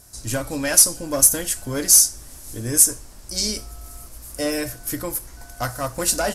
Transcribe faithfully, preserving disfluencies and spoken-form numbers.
já começam com bastante cores, beleza? E é, ficam, a, a quantidade